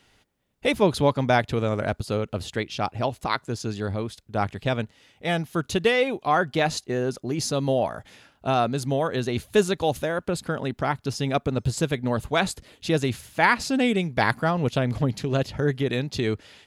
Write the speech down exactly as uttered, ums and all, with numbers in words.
Hey folks, welcome back to another episode of Straight Shot Health Talk. This is your host, Doctor Kevin. And for today, our guest is Lisa Moore. Uh, Miz Moore is a physical therapist currently practicing up in the Pacific Northwest. She has a fascinating background, which I'm going to let her get into.